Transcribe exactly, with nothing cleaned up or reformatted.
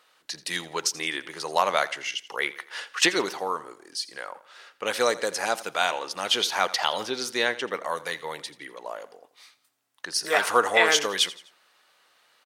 to do what's needed, because a lot of actors just break, particularly with horror movies, you know. But I feel like that's half the battle, is not just how talented is the actor, but are they going to be reliable? Because yeah, I've heard horror stories from...